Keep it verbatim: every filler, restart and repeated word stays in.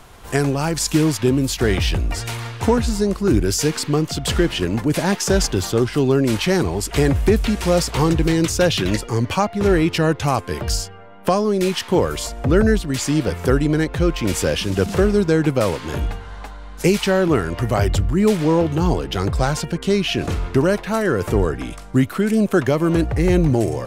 and live skills demonstrations. Courses include a six-month subscription with access to social learning channels and fifty plus on-demand sessions on popular H R topics. Following each course, learners receive a thirty minute coaching session to further their development. H R Learn provides real-world knowledge on classification, direct hire authority, recruiting for government, and more.